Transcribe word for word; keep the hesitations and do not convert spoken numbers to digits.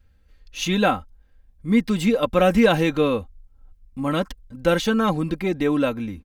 शीला, मी तुझी अपराधी आहे ग, म्हणत दर्शना हुंदके देऊ लागली.